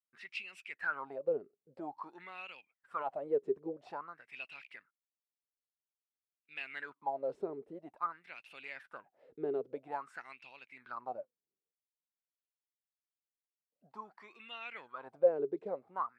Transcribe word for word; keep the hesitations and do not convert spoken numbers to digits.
tjetjenske terrorledaren Doku Umarov för att han gett sitt godkännande till attacken. Männen uppmanar samtidigt andra att följa efter, men att begränsa antalet inblandade. Doku Umarov är ett välbekant namn